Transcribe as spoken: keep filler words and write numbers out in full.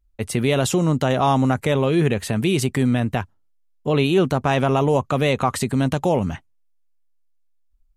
etsi vielä sunnuntai-aamuna kello yhdeksän viisikymmentä, oli iltapäivällä luokka V kaksikymmentäkolme.